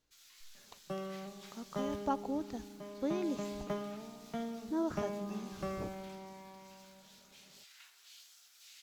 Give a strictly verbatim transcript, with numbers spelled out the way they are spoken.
Какая погода, были на выходных.